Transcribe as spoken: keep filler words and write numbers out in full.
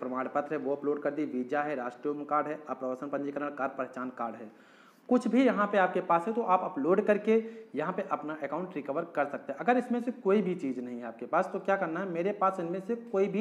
प्रमाण पत्र है वो अपलोड कर दी, वीजा है, राष्ट्रीय कार्ड है, आप्रवासन पंजीकरण कार्ड, पहचान कार्ड है, कुछ भी यहाँ पे आपके पास है तो आप अपलोड करके यहाँ पे अपना अकाउंट रिकवर कर सकते हैं। अगर इसमें से कोई भी चीज़ नहीं है आपके पास तो क्या करना है, मेरे पास इनमें से कोई भी